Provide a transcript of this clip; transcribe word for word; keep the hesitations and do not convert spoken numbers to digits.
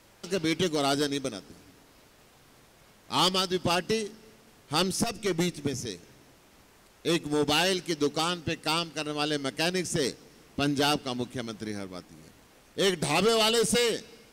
के बेटे को राजा नहीं बनाती। आम आदमी पार्टी हम सब के बीच में से एक मोबाइल की दुकान पे काम करने वाले मैकेनिक से पंजाब का मुख्यमंत्री हरवाती है, एक ढाबे वाले से